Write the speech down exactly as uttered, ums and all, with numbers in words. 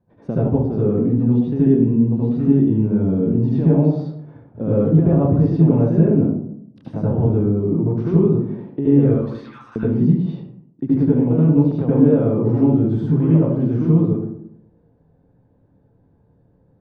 Ça apporte une identité, une identité et une, une différence euh, hyper appréciée dans la scène. Ça apporte euh, beaucoup de choses. Et euh, aussi la musique expérimentale donc, qui permet euh, aux gens de, de s'ouvrir à plus de choses.